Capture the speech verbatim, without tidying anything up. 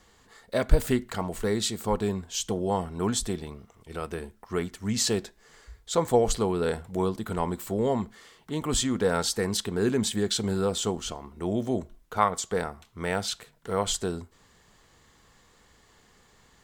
er perfekt camouflage for den store nulstilling, eller The Great Reset, som foreslået af World Economic Forum, inklusiv deres danske medlemsvirksomheder såsom Novo, Carlsberg, Mærsk, Ørsted.